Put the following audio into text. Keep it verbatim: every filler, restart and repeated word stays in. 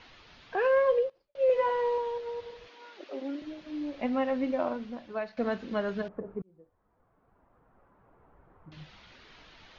Ah, mentira! Ui, é maravilhosa. Eu acho que é uma, uma das minhas preferidas.